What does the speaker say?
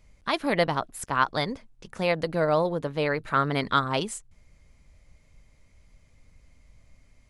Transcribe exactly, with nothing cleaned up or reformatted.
"I've heard about Scotland," declared the girl with the very prominent eyes.